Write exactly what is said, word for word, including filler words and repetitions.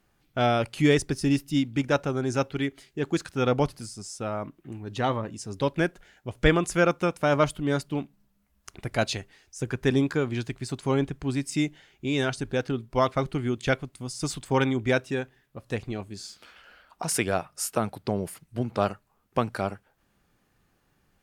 Uh, кю ей специалисти, Big Data анализатори, и ако искате да работите с uh, Java и с .дот нет в Payment сферата, това е вашето място. Така че, съкате линка, виждате какви са отворените позиции и нашите приятели от Product Factor ви очакват с отворени обятия в техния офис. А сега Станко Томов, бунтар, панкар,